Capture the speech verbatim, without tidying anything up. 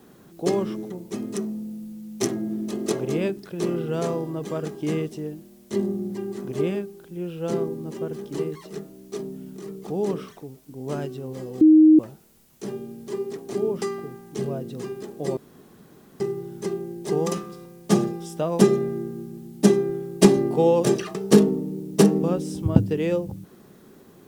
кошку. Грек лежал на паркете, грек лежал на паркете, кошку гладила о, кошку гладил о. Кот встал, кот посмотрел